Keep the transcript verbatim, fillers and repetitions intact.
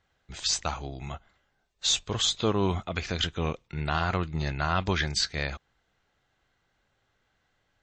vztahům z prostoru, abych tak řekl, národně náboženského.